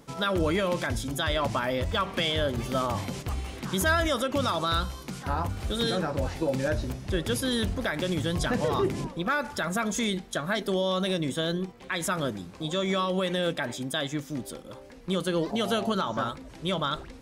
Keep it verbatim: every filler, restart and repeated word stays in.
那我又有感情债要背要背了，你知道？你三二你有这困扰吗？啊，就是刚讲什么？其实我没在听。对，就是不敢跟女生讲话，你怕讲上去讲太多，那个女生爱上了你，你就又要为那个感情债去负责。你有这个你有这个困扰吗？你有吗？